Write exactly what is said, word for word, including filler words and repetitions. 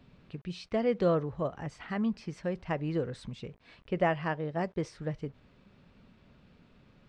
که بیشتر داروها از همین چیزهای طبیعی درست میشه که در حقیقت به صورت